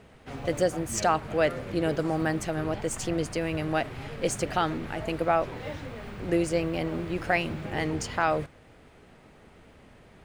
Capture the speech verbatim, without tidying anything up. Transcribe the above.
That doesn't stop what, you know, the momentum and what this team is doing and what is to come. I think about losing in Ukraine and how